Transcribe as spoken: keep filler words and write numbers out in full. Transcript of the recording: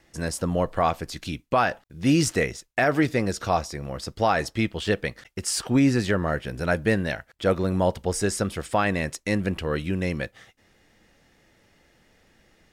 business, the more profits you keep. But these days, everything is costing more. Supplies, people, shipping. It squeezes your margins. And I've been there, juggling multiple systems for finance, inventory, you name it.